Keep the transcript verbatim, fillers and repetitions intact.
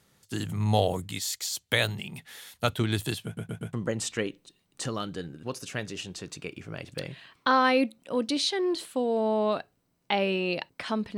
magisk spänning. Naturligtvis. From Brent Street to London, what's the transition to, to get you from A to B? I auditioned for a company